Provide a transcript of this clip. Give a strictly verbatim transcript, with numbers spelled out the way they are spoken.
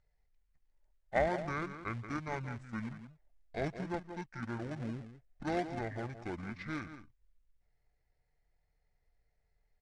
આ મેન એન્ટેનાની ફિલ્મ અતિરક્ત કિરણોનું પ્રગ્રહણ કરે છે.